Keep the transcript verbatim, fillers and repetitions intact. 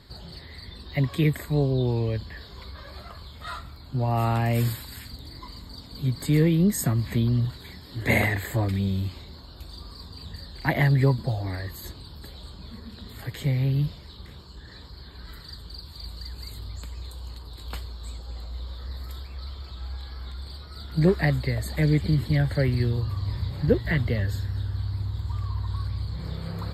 and give food. Why you doing something bad for me? I am your boss. Okay? Look at this. Everything here for you. Look at this.